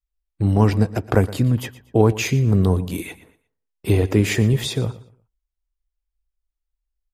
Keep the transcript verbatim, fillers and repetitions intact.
можно опрокинуть очень многие. И это еще не все.